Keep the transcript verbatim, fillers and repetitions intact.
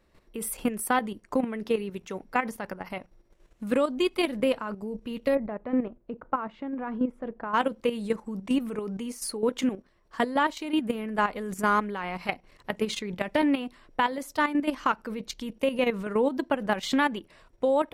ਇਸ ਹਿੰਸਾ ਦੀ ਘੁੰਮਣ ਘੇਰੀ ਵਿੱਚੋਂ ਕੱਢ ਸਕਦਾ ਹੈ। ਵਿਰੋਧੀ ਧਿਰ ਦੇ ਆਗੂ ਪੀਟਰ ਡਟਨ ਨੇ ਇੱਕ ਭਾਸ਼ਣ ਰਾਹੀਂ ਸਰਕਾਰ ਉੱਤੇ ਯਹੂਦੀ ਵਿਰੋਧੀ ਸੋਚ ਨੂੰ ਹੱਲਾਸ਼ੇਰੀ ਦੇਣ ਦਾ ਇਲਜ਼ਾਮ ਲਾਇਆ ਹੈ ਅਤੇ ਸ਼੍ਰੀ ਡਟਨ ਨੇ ਪੈਲੇਸਟਾਈਨ ਦੇ ਹੱਕ ਵਿੱਚ ਕੀਤੇ ਗਏ ਵਿਰੋਧ ਪ੍ਰਦਰਸ਼ਨਾਂ ਦੀ ਪੋਰਟ